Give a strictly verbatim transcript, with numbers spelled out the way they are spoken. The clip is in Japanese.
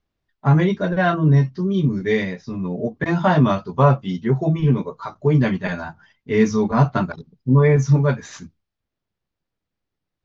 アメリカであのネットミームで、そのオッペンハイマーとバービー両方見るのがかっこいいんだみたいな映像があったんだけど、その映像がですね、